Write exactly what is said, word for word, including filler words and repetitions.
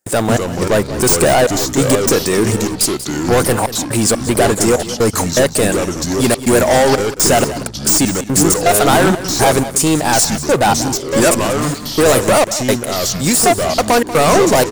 I'm like, like this guy, he gets it, dude. He gets it, dude. Working hard. He's he got a deal really quick, and you know you had already set up seats and stuff. And I remember having the team ask you about it. Yep. You're like, bro, like, you set up on your own, like